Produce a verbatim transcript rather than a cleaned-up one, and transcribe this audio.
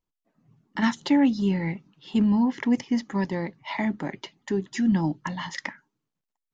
After a year, he moved with his brother Herbert to Juneau, Alaska.